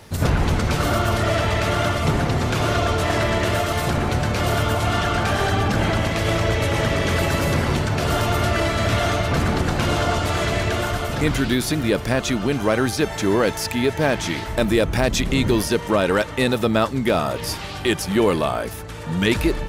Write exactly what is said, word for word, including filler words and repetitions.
Introducing the Apache Windrider Zip Tour at Ski Apache and the Apache Eagle Zip Rider at Inn of the Mountain Gods. It's your life. Make it